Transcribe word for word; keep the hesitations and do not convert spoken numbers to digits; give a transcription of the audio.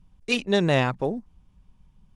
eating an apple,